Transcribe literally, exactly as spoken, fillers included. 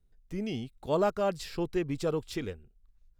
তিনি কলা কার্জ শোতে বিচারক ছিলেন।